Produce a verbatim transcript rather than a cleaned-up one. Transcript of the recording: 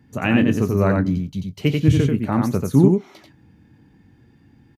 Das eine ist sozusagen die, die, die technische, wie kam es dazu?